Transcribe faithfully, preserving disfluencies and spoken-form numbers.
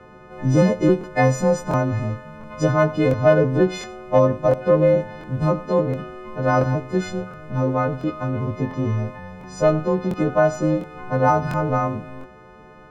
यह एक ऐसा स्थान है जहाँ के हर वृक्ष और पत्तों में भक्तों ने राधा कृष्ण भगवान की अनुभूति की है। संतों की कृपा से राधा नाम